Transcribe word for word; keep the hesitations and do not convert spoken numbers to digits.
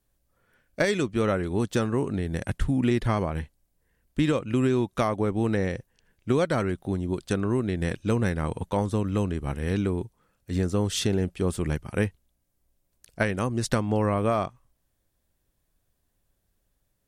အဲ့လိုပြောတာတွေကိုကျွန်တော်တို့အနေနဲ့အထူးလေးထားပါတယ်ပြီးတော့လူတွေကိုကာကွယ်ဖို့နဲ့လိုအပ်တာတွေကူညီဖို့ကျွန်တော်တို့အနေနဲ့လုပ်နိုင်တာကိုအကောင်းဆုံးလုပ်နေပါတယ်လို့အရင်ဆုံးရှင်းလင်းပြောဆိုလိုက်ပါတယ်အဲ့ဒီနောက် Mister Mora က